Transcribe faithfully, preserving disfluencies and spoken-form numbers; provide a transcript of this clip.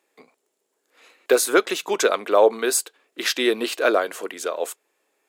Das wirklich Gute am Glauben ist, ich stehe nicht allein vor dieser Aufgabe.